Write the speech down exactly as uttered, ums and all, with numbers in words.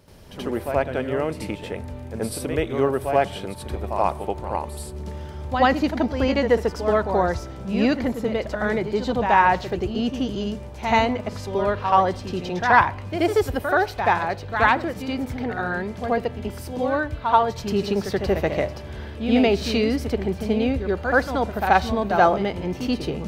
to reflect on your own teaching and submit your reflections to the thoughtful prompts. Once you've completed this Explore course, you can submit to earn a digital badge for the E T E ten Explore College Teaching track. This is the first badge graduate students can earn toward the Explore College Teaching certificate. You may choose to continue your personal professional development in teaching